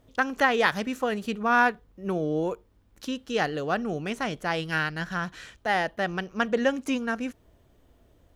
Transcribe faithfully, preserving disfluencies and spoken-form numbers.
ตั้งใจอยากให้พี่เฟิร์นคิดว่าหนูขี้เกียจหรือว่าหนูไม่ใส่ใจงานนะคะ แต่แต่มันมันเป็นเรื่องจริงนะพี่